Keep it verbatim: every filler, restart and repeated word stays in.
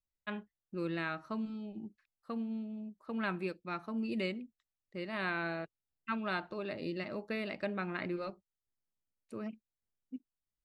rồi là không không không làm việc và không nghĩ đến. Thế là xong là tôi lại lại ok, lại cân bằng lại được. Tôi